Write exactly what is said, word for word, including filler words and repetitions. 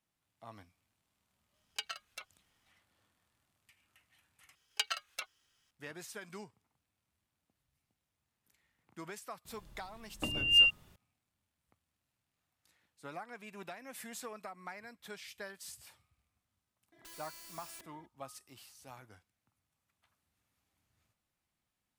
아멘. Wer bist denn du? Du bist doch zu gar nichts nütze. Solange wie du deine Füße unter meinen Tisch stellst, sagt, machst du, was ich sage.